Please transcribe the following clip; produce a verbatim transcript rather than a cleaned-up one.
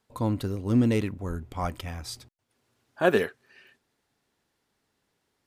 Welcome to the Illuminated Word Podcast. Hi there.